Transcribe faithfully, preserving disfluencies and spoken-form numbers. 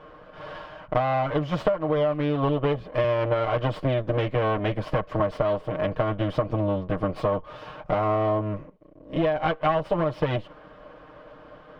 Uh, it was just starting to weigh on me a little bit, and uh, I just needed to make a make a step for myself and, and kind of do something a little different. So, um, yeah, I, I also want to say,